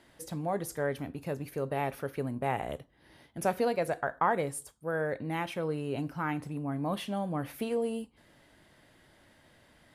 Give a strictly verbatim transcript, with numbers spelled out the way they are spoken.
to more discouragement because we feel bad for feeling bad. And so I feel like as an artist, we're naturally inclined to be more emotional, more feely.